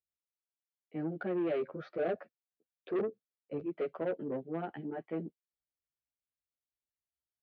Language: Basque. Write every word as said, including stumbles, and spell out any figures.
Egunkaria ikusteak tour egiteko gogoa ematen